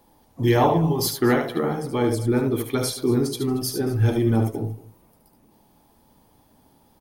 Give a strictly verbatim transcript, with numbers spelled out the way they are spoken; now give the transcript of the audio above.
The album was characterized by its blend of classical instruments and heavy metal.